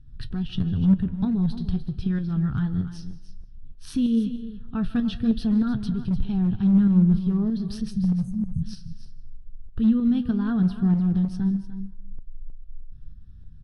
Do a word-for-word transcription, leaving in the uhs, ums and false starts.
expression that one could almost detect the tears on her eyelids. See, our friendships are not to be compared, I know, with yours of sisters and sisters. But you will make allowance for our northern son.